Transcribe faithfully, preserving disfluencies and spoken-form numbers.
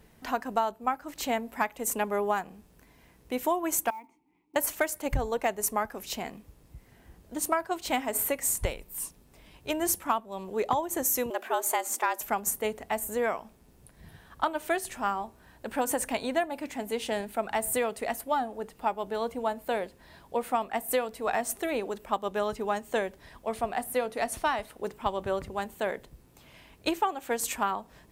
Talk about Markov chain practice number one. Before we start, let's first take a look at this Markov chain. This Markov chain has six states. In this problem, we always assume the process starts from state S zero. On the first trial, the process can either make a transition from S zero to S one with probability one-third, or from S zero to S three with probability one-third, or from S zero to S five with probability one-third. If on the first trial,